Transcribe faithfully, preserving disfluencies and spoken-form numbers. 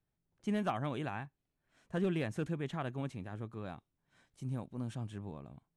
今天早上我一来，他就脸色特别差的跟我请假说，哥呀，今天我不能上直播了吗？